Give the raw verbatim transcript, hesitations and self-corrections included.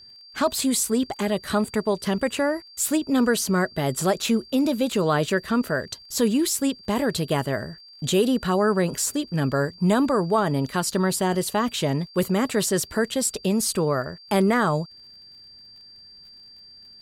Helps you sleep at a comfortable temperature? Sleep Number Smart Beds let you individualize your comfort so you sleep better together. J D Power ranks Sleep Number number one in customer satisfaction with mattresses purchased in-store. And now,